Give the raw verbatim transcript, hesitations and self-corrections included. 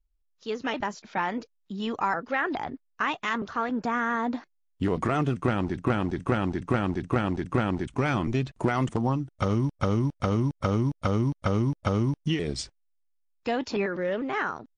He is my best friend. You are grounded. I am calling Dad. You're grounded, grounded, grounded, grounded, grounded, grounded, grounded, grounded, ground for one, oh, oh, oh, oh, oh, oh, oh, years. Go to your room now.